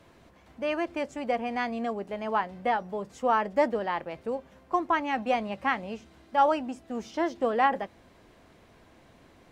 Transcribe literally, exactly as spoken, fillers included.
دەیەوێت تێچووی دەرهێنانی نەوت لە نێوان دە بۆ چواردە دۆلار بێت و کۆمپانیا بیانیەکانیش داوای بیست و شەش دۆلار دەکەن.